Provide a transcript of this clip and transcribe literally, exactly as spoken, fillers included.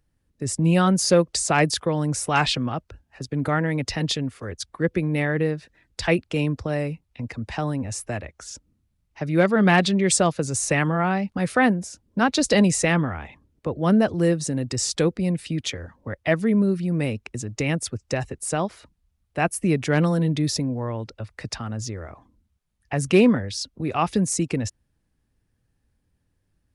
This neon-soaked side-scrolling slash-em-up has been garnering attention for its gripping narrative, tight gameplay, and compelling aesthetics. Have you ever imagined yourself as a samurai? My friends, not just any samurai, but one that lives in a dystopian future where every move you make is a dance with death itself? That's the adrenaline-inducing world of Katana Zero. As gamers, we often seek an